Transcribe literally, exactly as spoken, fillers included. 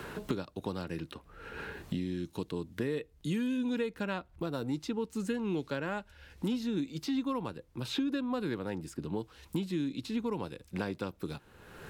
ップが行われるということで、夕暮れからまだ日没前後からにじゅういちじ頃まで、まあ、終電までではないんですけどもにじゅういちじ頃までライトアップが